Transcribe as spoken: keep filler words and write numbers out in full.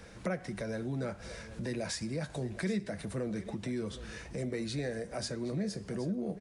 práctica de alguna de las ideas concretas que fueron discutidos en Beijing hace algunos meses, pero hubo